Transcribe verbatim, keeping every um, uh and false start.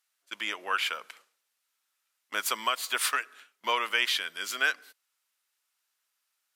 to be at worship. It's a much different motivation, isn't it?